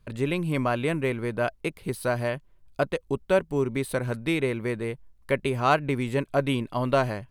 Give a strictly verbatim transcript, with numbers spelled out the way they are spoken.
Darjeeling Himalayan railway ਦਾ ਇੱਕ ਹਿੱਸਾ ਹੈ ਅਤੇ ਉੱਤਰ ਪੂਰਬੀ ਸਰਹੱਦੀ ਰੇਲਵੇ ਦੇ ਕਟਿਹਾਰ ਡਿਵੀਜ਼ਨ ਅਧੀਨ ਆਉਂਦਾ ਹੈ।